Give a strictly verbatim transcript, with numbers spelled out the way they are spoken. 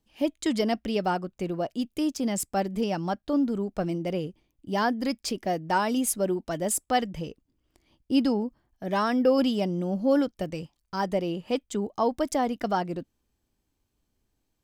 ಹೆಚ್ಚು ಜನಪ್ರಿಯವಾಗುತ್ತಿರುವ ಇತ್ತೀಚಿನ ಸ್ಪರ್ಧೆಯ ಮತ್ತೊಂದು ರೂಪವೆಂದರೆ ಯಾದೃಚ್ಛಿಕ ದಾಳಿ ಸ್ವರೂಪದ ಸ್ಪರ್ಧೆ, ಇದು ರಾಂಡೋರಿಯನ್ನು ಹೋಲುತ್ತದೆ ಆದರೆ ಹೆಚ್ಚು ಔಪಚಾರಿಕವಾಗಿರುತ್ತದೆ.